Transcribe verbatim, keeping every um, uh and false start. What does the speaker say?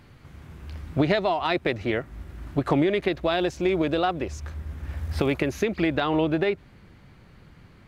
We have our iPad here. We communicate wirelessly with the lab disk, so we can simply download the data.